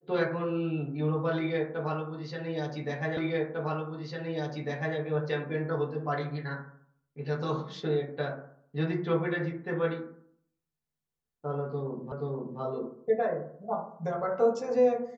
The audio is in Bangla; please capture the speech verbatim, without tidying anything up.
তো এখন ইউরোপা লিগে একটা ভালো পজিশনেই আছি, দেখা যাবে লিগে একটা ভালো পজিশনেই আছি, দেখা যাক এবার চ্যাম্পিয়নটা হতে পারি কিনা। এটা তো অবশ্যই একটা, যদি ট্রফিটা জিততে পারি তাহলে তো তো ভালো। সেটাই না, ব্যাপারটা হচ্ছে যে